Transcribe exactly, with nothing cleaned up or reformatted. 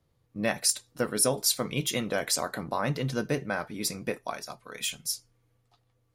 Next, the results from each index are combined into the bitmap using bitwise operations.